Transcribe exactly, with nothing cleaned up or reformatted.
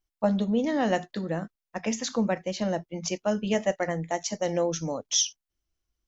Quan dominen la lectura, aquesta es converteix en la principal via d'aprenentatge de nous mots.